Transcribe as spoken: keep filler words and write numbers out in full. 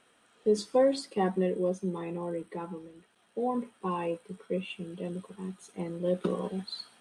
His first cabinet was a minority government, formed by the Christian Democrats and Liberals.